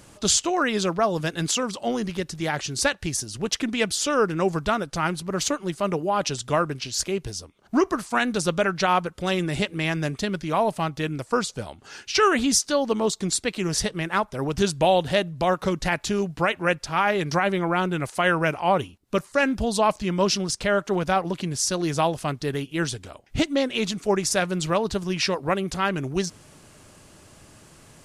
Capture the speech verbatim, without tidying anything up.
The story is irrelevant and serves only to get to the action set pieces, which can be absurd and overdone at times, but are certainly fun to watch as garbage escapism. Rupert Friend does a better job at playing the hitman than Timothy Olyphant did in the first film. Sure, he's still the most conspicuous hitman out there, with his bald head, barcode tattoo, bright red tie, and driving around in a fire red Audi. But Friend pulls off the emotionless character without looking as silly as Olyphant did eight years ago. Hitman Agent forty-seven's relatively short running time and wisdom